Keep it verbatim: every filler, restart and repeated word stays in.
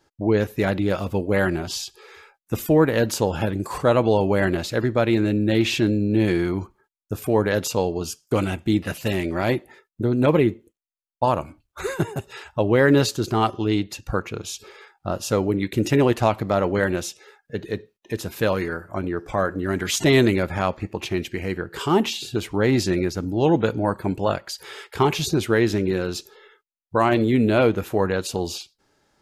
with the idea of awareness. The Ford Edsel had incredible awareness. Everybody in the nation knew the Ford Edsel was going to be the thing, right? Nobody bought them. Awareness does not lead to purchase. Uh, so when you continually talk about awareness, it, it, it's a failure on your part and your understanding of how people change behavior. Consciousness raising is a little bit more complex. Consciousness raising is, Brian, you know the Ford Edsel's